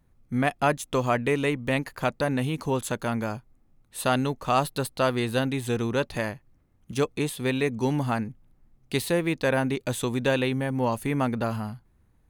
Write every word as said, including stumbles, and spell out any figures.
ਮੈਂ ਅੱਜ ਤੁਹਾਡੇ ਲਈ ਬੈਂਕ ਖਾਤਾ ਨਹੀਂ ਖੋਲ੍ਹ ਸਕਾਂਗਾ। ਸਾਨੂੰ ਖ਼ਾਸ ਦਸਤਾਵੇਜ਼ਾਂ ਦੀ ਜ਼ਰੂਰਤ ਹੈ ਜੋ ਇਸ ਵੇਲੇ ਗੁੰਮ ਹਨ। ਕਿਸੇ ਵੀ ਤਰ੍ਹਾਂ ਦੀ ਅਸੁਵਿਧਾ ਲਈ ਮੈਂ ਮੁਆਫ਼ੀ ਮੰਗਦਾ ਹਾਂ।